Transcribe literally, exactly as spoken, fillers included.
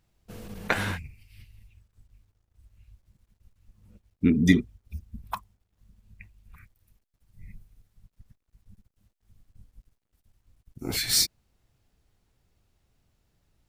Di- sì, sì.